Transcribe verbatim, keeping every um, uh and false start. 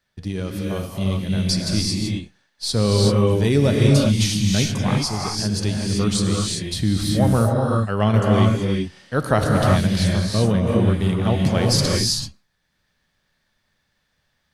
idea of, of being an M C T. So, so they let me teach night classes at Penn State University to former, ironically, aircraft mechanics from Boeing who were being outplaced